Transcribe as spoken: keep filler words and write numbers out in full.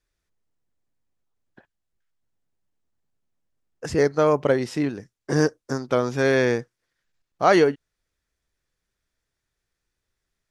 siendo previsible. Entonces, ah, yo,